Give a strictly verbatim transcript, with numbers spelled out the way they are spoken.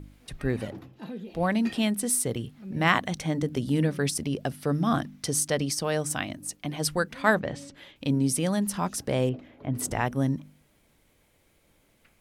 to prove it. Oh, yeah. Born in Kansas City, Matt attended the University of Vermont to study soil science and has worked harvests in New Zealand's Hawke's Bay and Staglan.